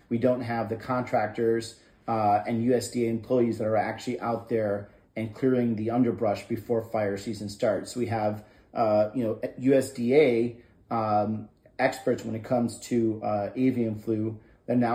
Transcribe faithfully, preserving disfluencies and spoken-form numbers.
We don't have the contractors uh, and U S D A employees that are actually out there and clearing the underbrush before fire season starts. We have, uh, you know, U S D A um, experts when it comes to uh, avian flu that now